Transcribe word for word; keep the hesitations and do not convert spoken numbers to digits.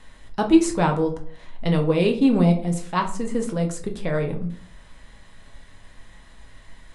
Up he scrabbled, and away he went as fast as his legs could carry him.